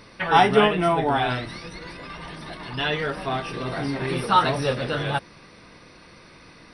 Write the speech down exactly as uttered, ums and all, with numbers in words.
I don't know why. And now you're a fox. It's not exhibit. It doesn't have